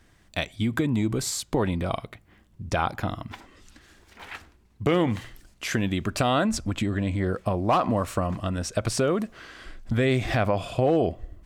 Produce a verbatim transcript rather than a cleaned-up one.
at eukanuba sporting dog dot com. Boom. Trinity Bretons, which you're going to hear a lot more from on this episode. They have a whole